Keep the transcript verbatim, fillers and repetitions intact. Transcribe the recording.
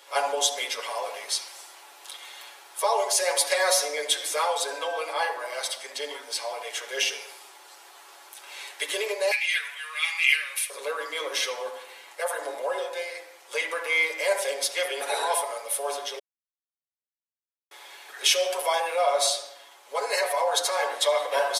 on most major holidays. Following Sam's passing in two thousand, Nolan and I were asked to continue this holiday tradition. Beginning in that year, we were on the air for the Larry Mueller Show every Memorial Day, Labor Day, and Thanksgiving, and often on the fourth of July. The show provided us one and a half hours time to talk about